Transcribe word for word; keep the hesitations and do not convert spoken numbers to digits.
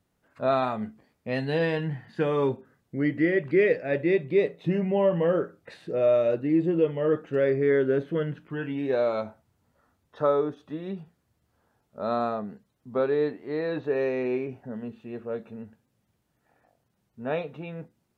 Um, and then, so we did get, I did get two more Mercs. Uh, these are the Mercs right here. This one's pretty, uh, toasty. Um, but it is a, let me see if I can, nineteen